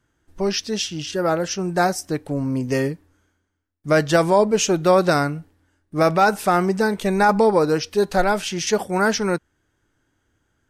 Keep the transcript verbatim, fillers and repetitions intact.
پشت شیشه براشون دست تکون میده و جوابشو دادن و بعد فهمیدن که نه بابا، داشته طرف شیشه خونه‌شون رو